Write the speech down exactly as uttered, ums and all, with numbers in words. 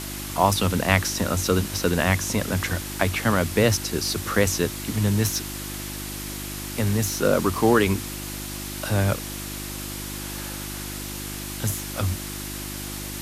also have an accent, so that, so that an accent, and I try, I try my best to suppress it, even in this, in this uh, recording. Uh, a, a